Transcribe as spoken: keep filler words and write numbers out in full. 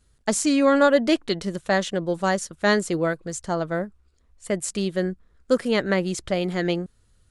"I see you are not addicted to the fashionable vice of fancy work, Miss Tulliver," said Stephen, looking at Maggie's plain hemming.